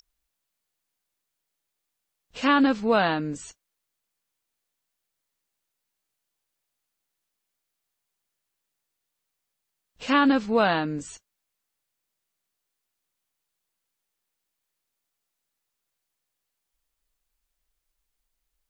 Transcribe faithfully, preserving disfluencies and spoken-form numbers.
Can of worms. Can of worms.